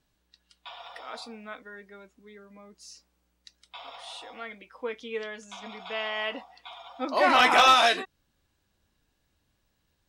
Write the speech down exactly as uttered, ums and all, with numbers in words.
Gosh, I'm not very good with Wii remotes. Oh shit, I'm not gonna be quick either. This is gonna be bad. Oh, oh my god!